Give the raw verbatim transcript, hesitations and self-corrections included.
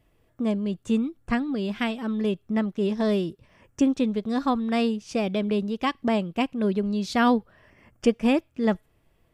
ngày mười chín tháng mười hai âm lịch năm Kỷ Hợi. Chương trình Việt ngữ hôm nay sẽ đem đến với các bạn các nội dung như sau. Trước hết là